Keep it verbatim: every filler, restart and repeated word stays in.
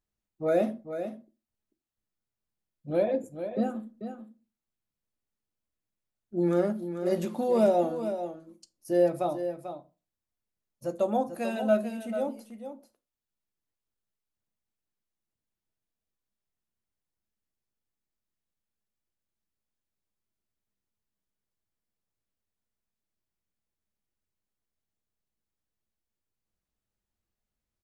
Ouais, ouais, ouais, c'est bien, bien. Ouais. Et du coup, Et du coup, euh, euh, c'est, enfin, c'est, enfin, ça te ça manque te euh, la manque vie euh, la vie étudiante? étudiante?